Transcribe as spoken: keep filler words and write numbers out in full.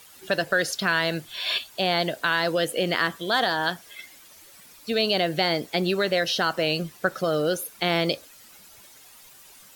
for the first time. And I was in Athleta doing an event, and you were there shopping for clothes. And